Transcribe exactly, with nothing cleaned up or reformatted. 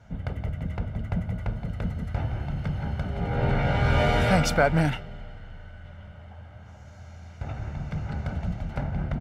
Thanks, Batman.